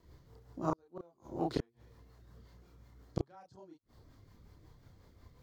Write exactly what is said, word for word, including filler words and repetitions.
I was like, well, okay. But God told me,